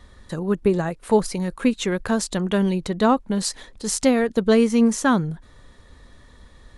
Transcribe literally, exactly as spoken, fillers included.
So it would be like forcing a creature accustomed only to darkness to stare at the blazing sun.